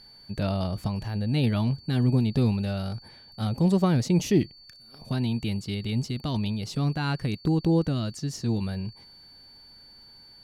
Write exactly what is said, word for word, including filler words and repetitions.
的访谈的内容。那如果你对我们的呃工作坊有兴趣，欢迎点击连结报名，也希望大家可以多多的支持我们。